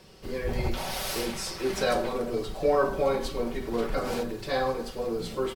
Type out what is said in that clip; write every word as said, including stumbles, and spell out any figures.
Community. It's it's at one of those corner points when people are coming into town. It's one of those first